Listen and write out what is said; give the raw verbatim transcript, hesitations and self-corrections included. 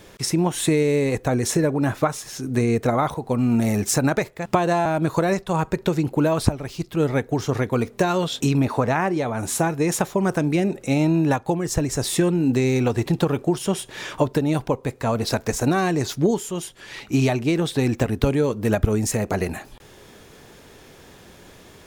Quisimos eh, establecer algunas bases de trabajo con el Sernapesca para mejorar estos aspectos vinculados al registro de recursos recolectados y mejorar y avanzar de esa forma también en la comercialización de los distintos recursos obtenidos por pescadores artesanales, buzos y algueros del territorio de la provincia de Palena.